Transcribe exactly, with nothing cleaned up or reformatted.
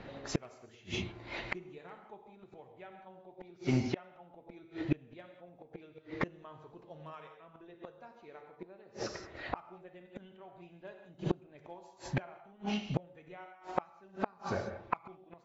se va sfârși. Când eram copil, vorbeam ca un copil, simțeam ca un copil, gândeam ca un copil. Când m-am făcut o mare, am lepădat ce era copilăresc. Acum vedem într-o oglindă, în chip întunecos, dar atunci vom vedea față în față. Acum cunosc